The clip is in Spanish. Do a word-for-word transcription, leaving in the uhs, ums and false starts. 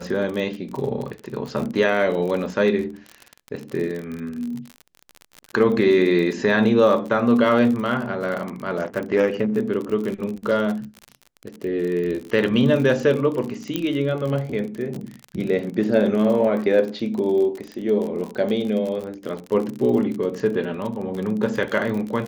Ciudad de México, este, o Santiago, o Buenos Aires, este, creo que se han ido adaptando cada vez más a la, a la cantidad de gente, pero creo que nunca este, terminan de hacerlo porque sigue llegando más gente y les empieza de nuevo a quedar chico, qué sé yo, los caminos, el transporte público, etcétera, ¿no? Como que nunca se acaba, es un,